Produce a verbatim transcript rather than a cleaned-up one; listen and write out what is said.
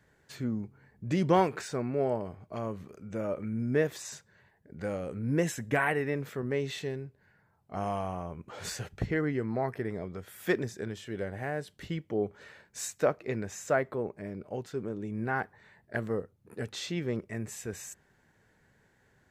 to debunk some more of the myths, the misguided information, um, superior marketing of the fitness industry that has people stuck in the cycle and ultimately not ever achieving and sus-